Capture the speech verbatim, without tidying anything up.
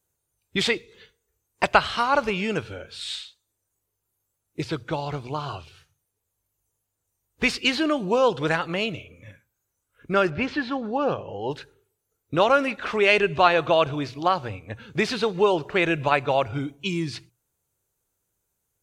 You see, at the heart of the universe is a God of love. This isn't a world without meaning. No, this is a world not only created by a God who is loving, this is a world created by God who is